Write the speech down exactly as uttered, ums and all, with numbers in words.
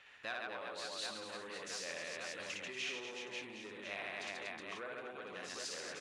That was, Snover had said, a judicial, punitive act, regrettable but necessary.